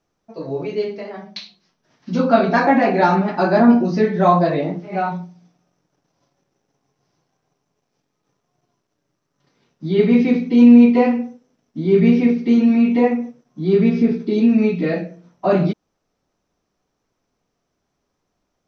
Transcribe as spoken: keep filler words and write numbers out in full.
तो वो भी देखते हैं। जो कविता का डायग्राम है अगर हम उसे ड्रॉ करें, ये भी फिफ्टीन मीटर, ये भी फिफ्टीन मीटर, ये भी फिफ्टीन मीटर और ये